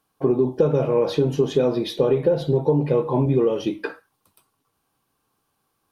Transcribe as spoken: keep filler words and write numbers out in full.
Producte de relacions socials històriques no com quelcom biològic.